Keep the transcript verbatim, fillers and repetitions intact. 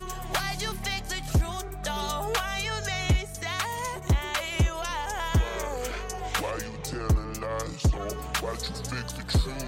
Why'd you fake the truth though? Why you made me sad? Why? Why you telling lies? So why'd you fake the truth?